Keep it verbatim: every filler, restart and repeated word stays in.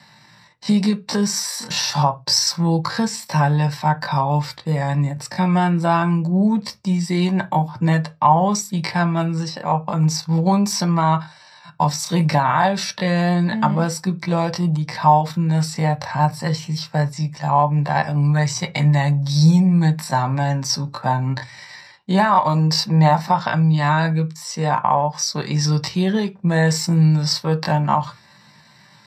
Hier gibt es Shops, wo Kristalle verkauft werden. Jetzt kann man sagen, gut, die sehen auch nett aus. Die kann man sich auch ins Wohnzimmer aufs Regal stellen. Mhm. Aber es gibt Leute, die kaufen das ja tatsächlich, weil sie glauben, da irgendwelche Energien mit sammeln zu können. Ja, und mehrfach im Jahr gibt's ja auch so Esoterikmessen. Das wird dann auch